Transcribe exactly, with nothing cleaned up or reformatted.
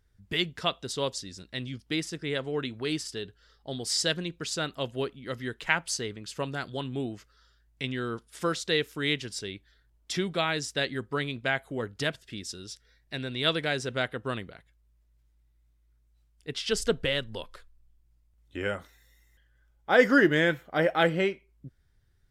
big cut this offseason, and you've basically have already wasted almost seventy percent of what of your cap savings from that one move in your first day of free agency, two guys that you're bringing back who are depth pieces, and then the other guy's a backup running back. It's just a bad look. Yeah. I agree, man. I, I hate